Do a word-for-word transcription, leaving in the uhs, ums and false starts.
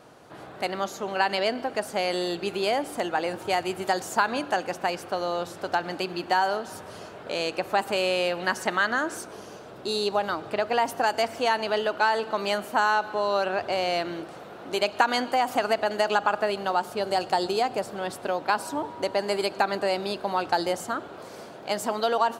Tenemos un gran evento que es el B D S, el Valencia Digital Summit, al que estáis todos totalmente invitados, eh, que fue hace unas semanas. Y bueno, creo que la estrategia a nivel local comienza por eh, directamente hacer depender la parte de innovación de alcaldía, que es nuestro caso, depende directamente de mí como alcaldesa. En segundo lugar,